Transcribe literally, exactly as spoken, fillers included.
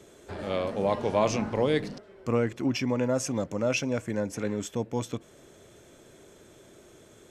ovako važan projekt. Projekt Učimo nenasilna ponašanja financiran je u sto posto